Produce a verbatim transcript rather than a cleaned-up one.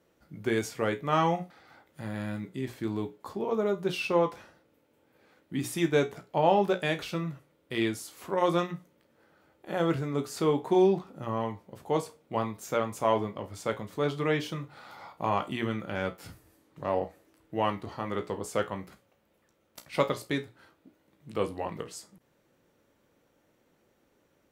this right now. And if you look closer at the shot, we see that all the action is frozen. Everything looks so cool. Uh, of course, one seven thousandth of a second flash duration, uh, even at, well, one two hundredth of a second shutter speed, does wonders.